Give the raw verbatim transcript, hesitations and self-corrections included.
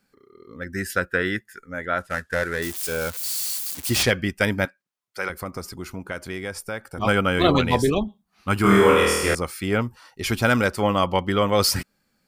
meg díszleteit, meg látványterveit kisebbíteni, mert tényleg fantasztikus munkát végeztek, tehát nagyon-nagyon jól néz. Nagyon jól néz ki ez a film, és hogyha nem lett volna a Babylon, valószínűleg